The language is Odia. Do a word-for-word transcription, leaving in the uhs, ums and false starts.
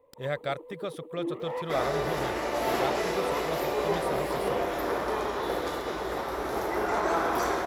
ଏହା କାର୍ତ୍ତିକ ଶୁକ୍ଳ ଚତୁର୍ଥୀରୁ ଆରମ୍ଭ ହୋଇ କାର୍ତ୍ତିକ ଶୁକ୍ଳ ସପ୍ତମୀ ସହ ଶେଷ ହୁଏ ।